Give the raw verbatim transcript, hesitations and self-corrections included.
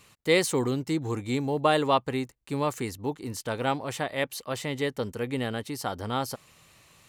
ते सोडून तीं भुरगीं मोबायल वापरीत किंवा फेसबूक इंस्टाग्राम अश्या एप्स अशें जें तंत्रगिन्यानाचीं साधनां आसा